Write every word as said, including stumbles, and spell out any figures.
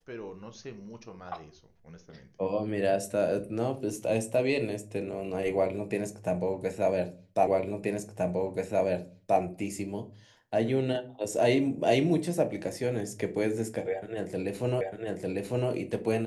pero no sé mucho más de eso, honestamente. Oh, mira, está, no, pues está, está bien, este, no, no, igual no tienes que tampoco que saber, tal igual no tienes que tampoco que saber tantísimo. Hay una, o sea, hay, hay muchas aplicaciones que puedes descargar en el teléfono, en el teléfono y te pueden